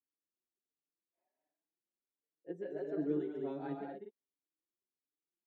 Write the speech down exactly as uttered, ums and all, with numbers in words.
That's a, that's a really tough. I think